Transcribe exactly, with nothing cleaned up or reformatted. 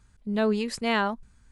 No use now.